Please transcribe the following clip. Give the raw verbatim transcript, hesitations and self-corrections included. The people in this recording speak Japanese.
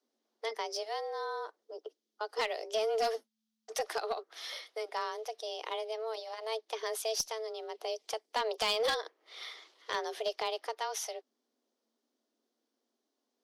なんか自分のわかる言動とかを、なんかあの時あれでもう言わないって反省したのにまた言っちゃったみたいな、あの振り返り方をする